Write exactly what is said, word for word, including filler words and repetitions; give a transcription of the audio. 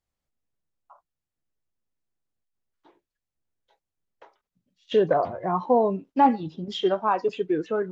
是的，然后那你平时的话，就是比如说，如